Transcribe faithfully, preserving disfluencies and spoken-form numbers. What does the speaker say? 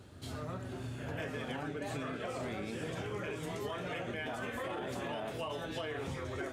Uh-huh. And then everybody can agree. One big match with twelve players or whatever.